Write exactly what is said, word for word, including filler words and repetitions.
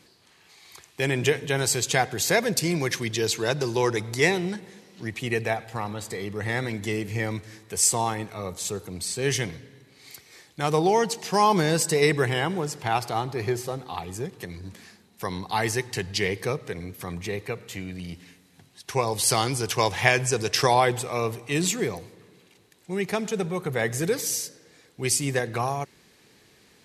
Then in Genesis chapter seventeen, which we just read, the Lord again repeated that promise to Abraham and gave him the sign of circumcision. Now the Lord's promise to Abraham was passed on to his son Isaac, and from Isaac to Jacob, and from Jacob to the twelve sons, the twelve heads of the tribes of Israel. When we come to the book of Exodus, we see that God